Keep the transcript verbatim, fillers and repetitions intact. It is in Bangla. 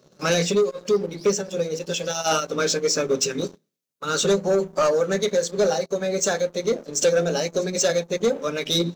মানে অ্যাকচুয়ালি একটু ডিপ্রেশন চলে গেছে, তো সেটা তোমার সঙ্গে শেয়ার করছি আমি। মানে আসলে ও আহ, ওর নাকি ফেসবুকে লাইক কমে গেছে আগের থেকে, ইনস্টাগ্রামে লাইক কমে গেছে আগের থেকে, ওর নাকি